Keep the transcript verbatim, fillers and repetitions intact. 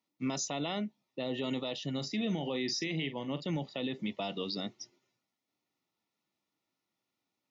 مثلا در جانورشناسی به مقایسه حیوانات مختلف می‌پردازند.